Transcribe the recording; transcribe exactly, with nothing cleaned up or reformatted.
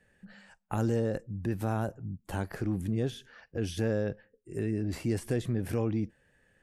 Ale bywa tak również, że jesteśmy w roli